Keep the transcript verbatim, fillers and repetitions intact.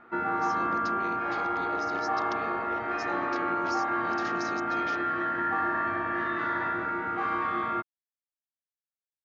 Salvatore can be accessed via Salvatore's metro station.